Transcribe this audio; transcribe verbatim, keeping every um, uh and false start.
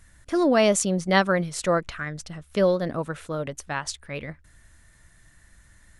Kilauea seems never in historic times to have filled and overflowed its vast crater.